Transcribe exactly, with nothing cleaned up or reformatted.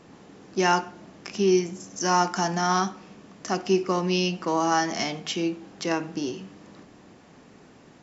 Yakizakana Takikomi Gohan and Chigenabe